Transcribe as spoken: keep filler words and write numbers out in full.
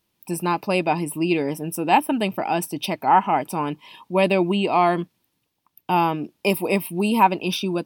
does not play about his leaders. And so that's something for us to check our hearts on, whether we are, um, if if we have an issue with